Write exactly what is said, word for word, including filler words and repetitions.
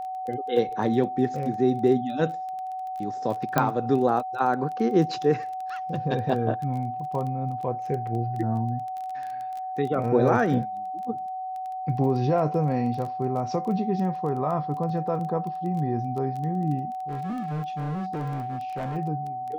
É, aí eu pesquisei é. bem antes, eu só ficava do lado da água quente, né? É, não, pode, não pode ser bobo, não, né? Você já foi é, lá em Búzios? Já também, já fui lá. Só que o dia que a gente foi lá foi quando a gente tava em Cabo Frio mesmo, em dois mil e vinte, não é isso? dois mil e vinte, janeiro de dois mil e vinte.